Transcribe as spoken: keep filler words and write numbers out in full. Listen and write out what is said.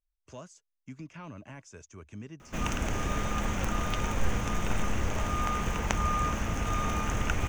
Plus, you can count on access to a committed team.